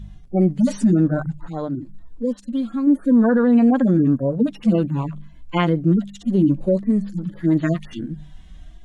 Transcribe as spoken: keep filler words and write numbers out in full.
And this member of Parliament was to be hung for murdering another member, which no doubt added much to the importance of the transaction.